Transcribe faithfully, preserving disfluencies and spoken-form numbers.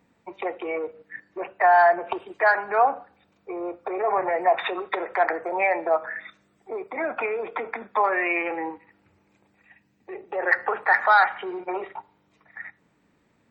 que lo está necesitando, eh, pero bueno, en absoluto lo están reteniendo. Eh, creo que este tipo de, de, de respuestas fáciles